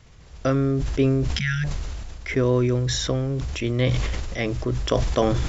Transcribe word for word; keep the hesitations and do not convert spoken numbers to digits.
Ng Bee Kia Giam Yean Song Gerald and Goh Chok Tong